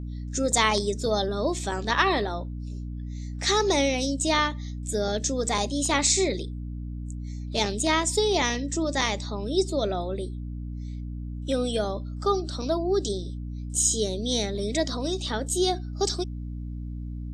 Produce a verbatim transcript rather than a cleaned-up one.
住在一座楼房的二楼，看门人一家则住在地下室里。两家虽然住在同一座楼里，拥有共同的屋顶，且面临着同一条街和同